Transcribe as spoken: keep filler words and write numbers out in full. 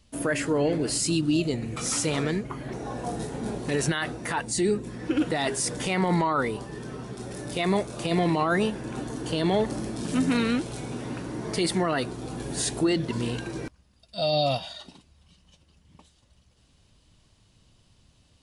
Fresh roll with seaweed and salmon. That is not katsu. That's camomari. Camel, camomari, camel. Mm-hmm. Tastes more like squid to me. Uh.